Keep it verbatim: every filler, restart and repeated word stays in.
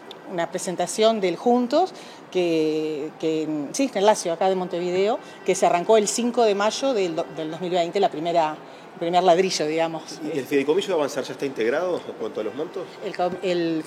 una presentación del Juntos, que, que sí, en Lazio, acá de Montevideo, que se arrancó el cinco de mayo del, del dos mil veinte, la primera, el primer ladrillo, digamos. ¿Y el fideicomiso de Avanzar ya está integrado en cuanto a los montos? El, el